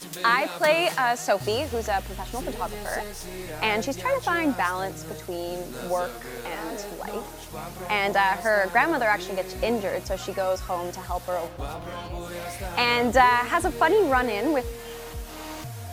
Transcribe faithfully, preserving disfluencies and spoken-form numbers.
I play uh, Sophie, who's a professional photographer, and she's trying to find balance between work and life. And uh, her grandmother actually gets injured, so she goes home to help her, and uh, has a funny run-in with